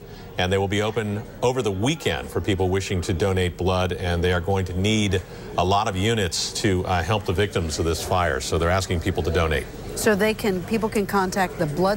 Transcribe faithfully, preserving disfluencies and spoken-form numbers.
And they will be open over the weekend for people wishing to donate blood, and they are going to need a lot of units to uh, help the victims of this fire. So they're asking people to donate. So they can, people can contact the blood